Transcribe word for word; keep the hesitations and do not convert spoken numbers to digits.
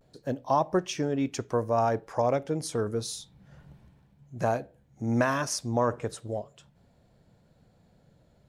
an opportunity to provide product and service that mass markets want.